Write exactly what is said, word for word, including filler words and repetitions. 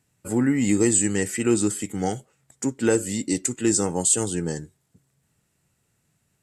voulu y résumer philosophiquement toute la vie et toutes les inventions humaines.